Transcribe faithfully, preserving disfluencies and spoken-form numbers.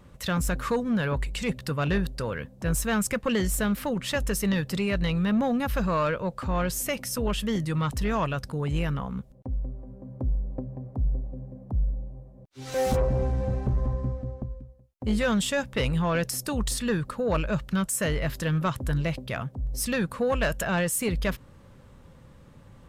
transaktioner och kryptovalutor. Den svenska polisen fortsätter sin utredning med många förhör och har sex års videomaterial att gå igenom. I Jönköping har ett stort slukhål öppnat sig efter en vattenläcka. Slukhålet är cirka